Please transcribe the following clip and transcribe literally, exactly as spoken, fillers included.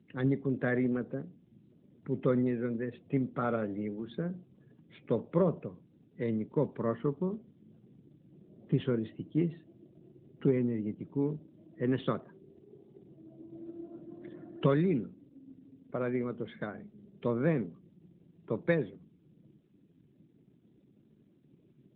αν ήκουν τα ρήματα που τονίζονται στην παραλίγουσα, στο πρώτο ενικό πρόσωπο της οριστικής του ενεργητικού ενεσότα. Το λύνω, παραδείγματος χάρη, το δένω, το παίζω.